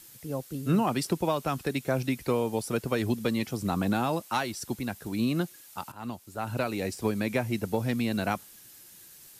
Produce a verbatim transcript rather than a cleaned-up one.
Etiópii. No a vystupoval tam vtedy každý, kto vo svetovej hudbe niečo znamenal, aj skupina Queen a áno, zahrali aj svoj megahit Bohemian Rhapsody.